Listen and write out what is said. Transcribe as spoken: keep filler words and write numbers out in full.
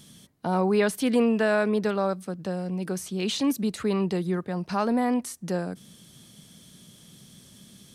Uh, we are still in the middle of the negotiations between the European Parliament, the